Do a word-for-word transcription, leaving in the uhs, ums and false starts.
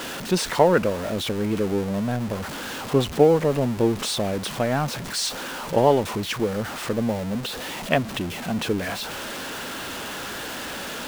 This corridor, as the reader will remember, was bordered on both sides by attics, all of which were, for the moment, empty and to let.